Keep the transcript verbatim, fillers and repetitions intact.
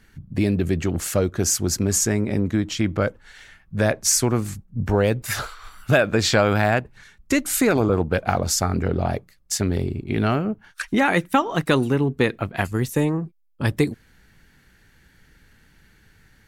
the individual focus was missing in Gucci, but that sort of breadth that the show had did feel a little bit Alessandro-like to me, you know? Yeah, it felt like a little bit of everything. I think